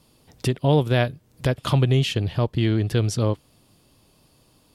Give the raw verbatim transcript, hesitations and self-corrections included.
Did all of that, that combination help you in terms of